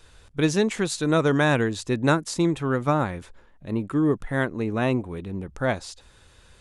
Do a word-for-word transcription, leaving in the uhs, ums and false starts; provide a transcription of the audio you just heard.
But his interest in other matters did not seem to revive, and he grew apparently languid and depressed.